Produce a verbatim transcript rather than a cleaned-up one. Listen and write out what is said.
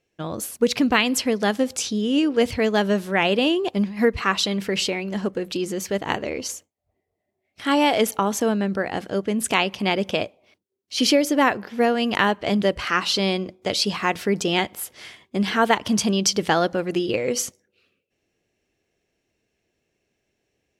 which combines her love of tea with her love of writing and her passion for sharing the hope of Jesus with others. Kaya is also a member of Open Sky Connecticut. She shares about growing up and the passion that she had for dance and how that continued to develop over the years.